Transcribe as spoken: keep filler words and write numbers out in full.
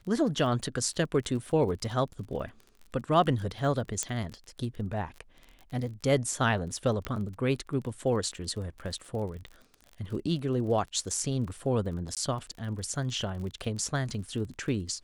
Little John took a step or two forward to help the boy, but Robin Hood held up his hand to keep him back, and a dead silence fell upon the great group of foresters who had pressed forward, and who eagerly watched the scene before them in the soft amber sunshine which came slanting through the trees.